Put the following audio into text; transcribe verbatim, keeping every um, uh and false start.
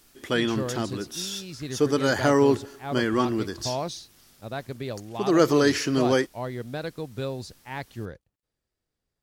plain on tablets, so that a herald may run with it. Costs. Now, that could be a lot. For the revelation await. Are your medical bills accurate?